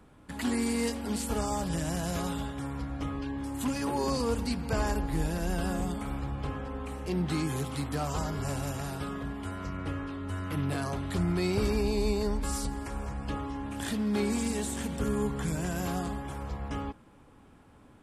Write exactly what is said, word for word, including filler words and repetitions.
Kleed in strale, vloei oor die berge en deur die dale. En elke mens genees gebroken.